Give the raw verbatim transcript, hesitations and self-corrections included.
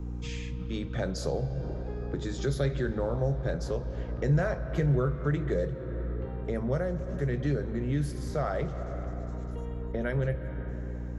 H B pencil, which is just like your normal pencil, and that can work pretty good. And what I'm gonna do, I'm gonna use the side, and I'm gonna